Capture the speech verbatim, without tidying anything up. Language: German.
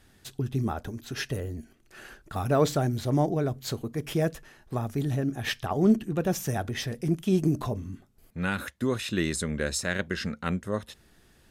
Ultimatum zu stellen. Gerade aus seinem Sommerurlaub zurückgekehrt, war Wilhelm erstaunt über das serbische Entgegenkommen. Nach Durchlesung der serbischen Antwort